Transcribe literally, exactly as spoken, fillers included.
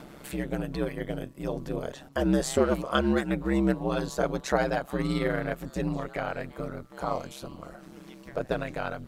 if you're going to do it, you're going to, you'll do it. And this sort of unwritten agreement was I would try that for a year, and if it didn't work out, I'd go to college somewhere. But then I got a